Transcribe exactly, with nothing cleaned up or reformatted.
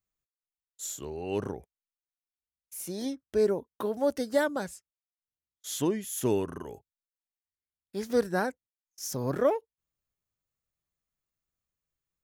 Zorro. Sí, pero ¿cómo te llamas? Soy Zorro. ¿Es verdad? ¿Zorro?